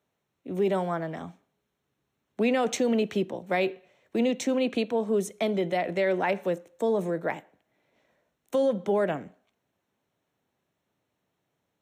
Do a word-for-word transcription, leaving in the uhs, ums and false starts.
We don't want to know. We know too many people, right? We knew too many people who's ended that, their life with full of regret, full of boredom.